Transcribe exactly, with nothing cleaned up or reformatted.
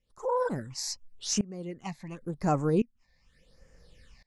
Of course. She made an effort at recovery.